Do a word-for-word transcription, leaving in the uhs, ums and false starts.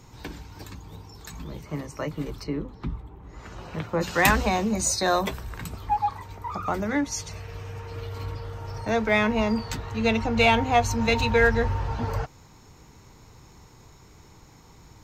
White hen is liking it too. And of course, brown hen is still up on the roost. Hello, brown hen. You gonna come down and have some veggie burger?